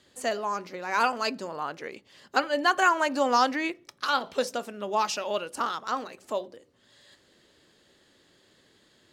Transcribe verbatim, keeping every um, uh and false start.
said laundry. Like, I don't like doing laundry. I don't, not that I don't like doing laundry. I don't put stuff in the washer all the time. I don't like fold it.